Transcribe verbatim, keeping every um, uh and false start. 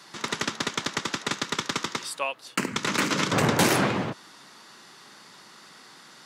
He stopped.